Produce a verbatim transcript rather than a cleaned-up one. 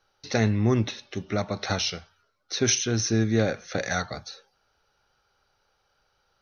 Halt deinen Mund, du Plappertasche, zischte Silvia verärgert.